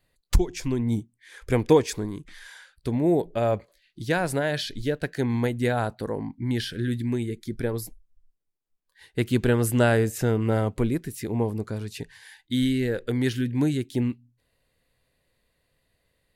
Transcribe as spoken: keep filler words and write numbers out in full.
Точно ні. Прям точно ні. Тому е, я, знаєш, є таким медіатором між людьми, які прям, які прям знаються на політиці, умовно кажучи, і між людьми, які